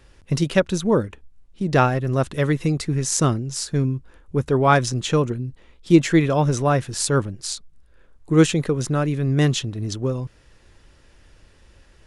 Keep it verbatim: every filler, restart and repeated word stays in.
And he kept his word. He died and left everything to his sons, whom, with their wives and children, he had treated all his life as servants. Grushenka was not even mentioned in his will.